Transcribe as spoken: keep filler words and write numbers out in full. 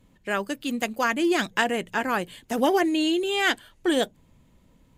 เราก็กินแตงกวาได้อย่างอร่อยอร่อยแต่ว่าวันนี้เนี่ยเปลือก